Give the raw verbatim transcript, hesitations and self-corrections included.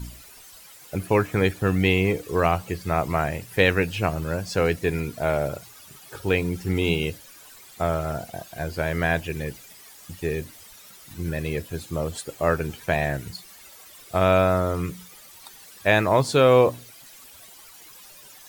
unfortunately for me, rock is not my favorite genre, so it didn't uh, cling to me uh, as I imagine it did many of his most ardent fans. Um, and also,